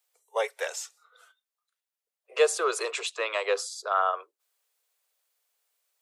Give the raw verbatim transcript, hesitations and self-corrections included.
like this. I guess it was interesting, I guess, um,